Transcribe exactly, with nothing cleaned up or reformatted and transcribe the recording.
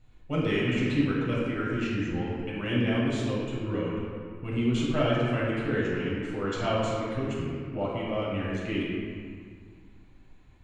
One day, Mister Teabert left the earth as usual and ran down the slope to the road, when he was surprised to find a carriage waiting before his house and a coachman walking about near his gate.